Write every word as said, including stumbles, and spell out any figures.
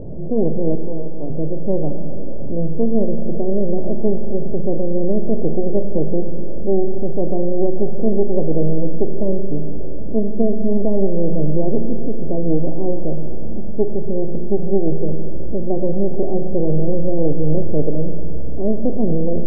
Kazasowa. Mężczyzna rozpytany na okoliczności posiadania narkotyków zaprzeczył, że jest posiadanie jakichkolwiek zabronionych substancji. Policjanci dali mu zamiary i przeszukali jego auto. Ich przypuszczenia potwierdziły się. W bagażniku Alfa Romeo znaleziono mefedron, amfetaminę